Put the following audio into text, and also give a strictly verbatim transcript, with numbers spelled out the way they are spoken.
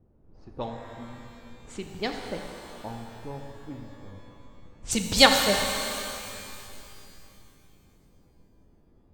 C'est en plus. C'est bien fait. Encore une fois. C'est bien fait.